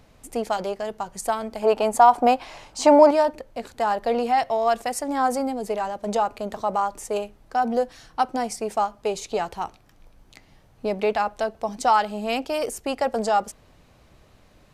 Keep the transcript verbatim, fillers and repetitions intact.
इस्तीफ़ा देकर पाकिस्तान तहरीक इंसाफ में शमूलियत इख्तियार कर ली है और फैसल न्याजी ने वज़ीर आला पंजाब के इंतखाबात से कबल अपना इस्तीफ़ा पेश किया था। ये अपडेट आप तक पहुँचा रहे हैं कि स्पीकर पंजाब